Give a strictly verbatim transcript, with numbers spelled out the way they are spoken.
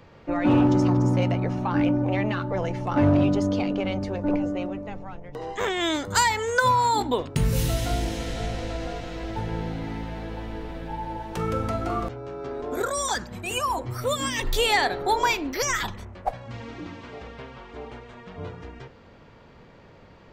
You are, you just have to say that you're fine when you're not really fine, but you just can't get into it because they would never understand. Mm, I'm noob! Rod, you hacker! Oh my god!